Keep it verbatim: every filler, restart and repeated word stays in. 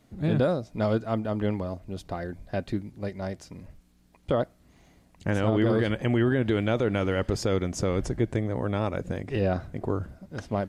Yeah. It does. No, it, I'm I'm doing well. I'm just tired. Had two late nights, and it's all right. I know we were gonna, and we were gonna do another another episode, and so it's a good thing that we're not. I think. Yeah. I think we're. This might